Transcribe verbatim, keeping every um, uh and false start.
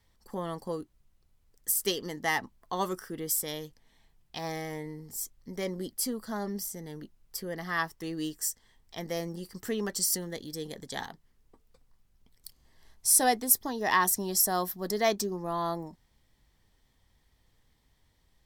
quote unquote statement that all recruiters say. And then week two comes, and then week two and a half, three weeks, and then you can pretty much assume that you didn't get the job. So at this point, you're asking yourself, what did I do wrong?